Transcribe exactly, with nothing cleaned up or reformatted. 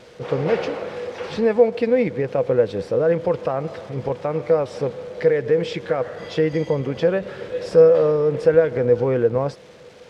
tot meciul și ne vom chinui pe etapele acestea. Dar important, important ca să credem și ca cei din conducere să înțeleagă nevoile noastre.